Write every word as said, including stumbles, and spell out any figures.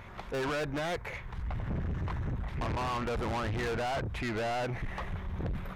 a redneck. My mom doesn't want to hear that. Too bad.